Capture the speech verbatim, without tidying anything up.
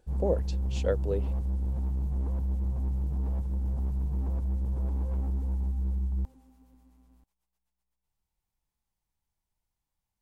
port sharply.